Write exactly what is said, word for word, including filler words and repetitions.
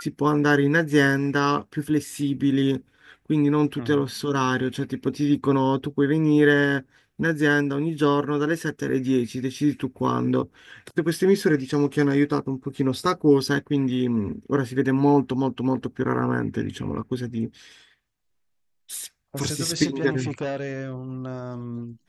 si può andare in azienda più flessibili, quindi non tutti allo Mhm. stesso orario, cioè tipo ti dicono tu puoi venire in azienda ogni giorno dalle sette alle dieci, decidi tu quando. Tutte queste misure diciamo che hanno aiutato un pochino sta cosa e quindi mh, ora si vede molto molto molto più raramente, diciamo, la cosa di s- Ma se farsi dovessi spingere. pianificare un, um,